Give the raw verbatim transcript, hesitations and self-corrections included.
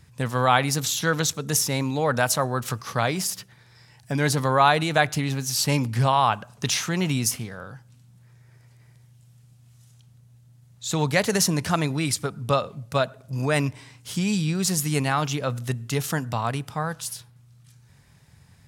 There are varieties of service, but the same Lord. That's our word for Christ. And there's a variety of activities, but it's the same God. The Trinity is here. So we'll get to this in the coming weeks, but but but when he uses the analogy of the different body parts,